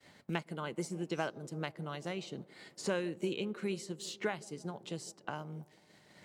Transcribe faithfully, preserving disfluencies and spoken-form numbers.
mechanize. This is the development of mechanization. So the increase of stress is not just um,